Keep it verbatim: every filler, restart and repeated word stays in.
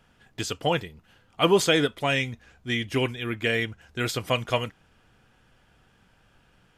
disappointing. I will say that playing the Jordan-era game, there is some fun comment.